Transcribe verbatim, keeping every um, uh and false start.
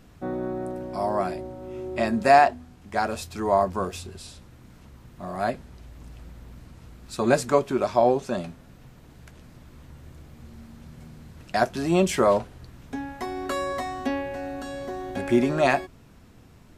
All right. And that got us through our verses. All right. So let's go through the whole thing. After the intro, repeating that,